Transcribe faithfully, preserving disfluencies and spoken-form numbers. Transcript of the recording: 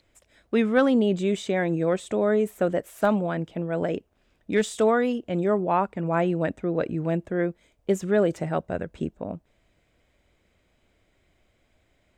We really need you sharing your stories so that someone can relate. Your story and your walk and why you went through what you went through is really to help other people.